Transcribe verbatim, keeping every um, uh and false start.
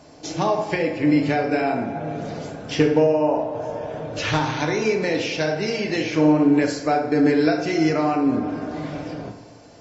ها فکر می‌کردن که با تحریم شدیدشون نسبت به ملت ایران